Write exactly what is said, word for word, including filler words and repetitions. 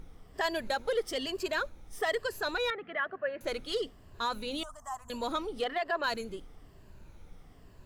తను డబ్బులు చెల్లించినా సరుకు సమయానికి రాకపోయేసరికి ఆ వినియోగదారుని మొహం ఎర్రగా మారింది.